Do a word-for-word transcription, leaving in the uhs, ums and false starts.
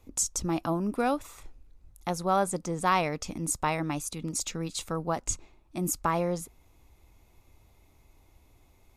to my own growth, as well as a desire to inspire my students to reach for what inspires